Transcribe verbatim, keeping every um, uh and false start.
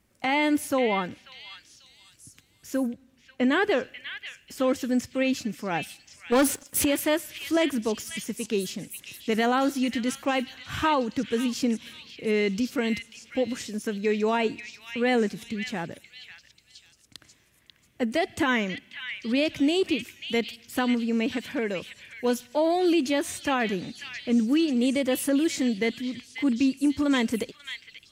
and so on. So another source of inspiration for us was C S S Flexbox specification that allows you to describe how to position uh, different portions of your U I relative to each other. At that time, React Native, that some of you may have heard of, was only just starting, and we needed a solution that could be implemented